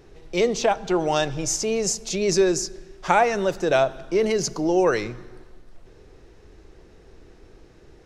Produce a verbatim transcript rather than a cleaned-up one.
In chapter one, he sees Jesus high and lifted up in his glory.